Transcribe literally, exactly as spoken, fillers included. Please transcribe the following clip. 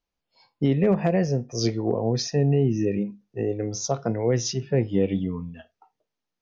Yella uḥraz n tẓegwa ussan-a yezrin, di lemsaq n wasif ageryun.